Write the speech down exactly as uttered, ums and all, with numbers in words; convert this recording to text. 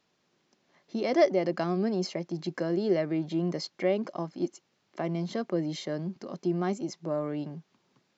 he added that the Government is strategically leveraging the strength of its financial position to optimise its borrowing